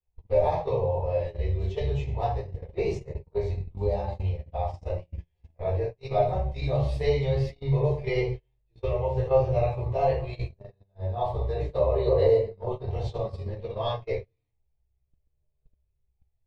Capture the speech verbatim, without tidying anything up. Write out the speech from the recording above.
superato eh, le duecentocinquanta interviste in questi due anni e basta di Radioattiva al mattino, segno e simbolo che ci sono molte cose da raccontare qui nel nostro territorio e molte persone si mettono anche